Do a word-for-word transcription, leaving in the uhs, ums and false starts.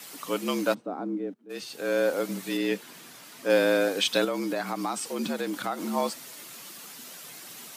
Begründung, dass da angeblich äh, irgendwie äh, Stellung der Hamas unter dem Krankenhaus